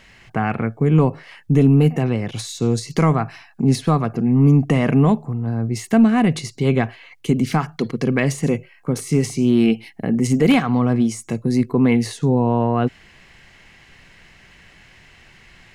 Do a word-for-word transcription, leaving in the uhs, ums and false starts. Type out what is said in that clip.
quello del metaverso. Si trova il suo avatar in un interno con vista mare, ci spiega che di fatto potrebbe essere qualsiasi eh, desideriamo la vista, così come il suo